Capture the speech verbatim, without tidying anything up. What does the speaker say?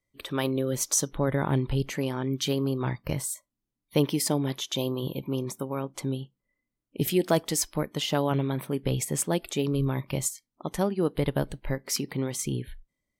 To my newest supporter on Patreon, Jamie Marcus. Thank you so much, Jamie. It means the world to me. If you'd like to support the show on a monthly basis, like Jamie Marcus, I'll tell you a bit about the perks you can receive.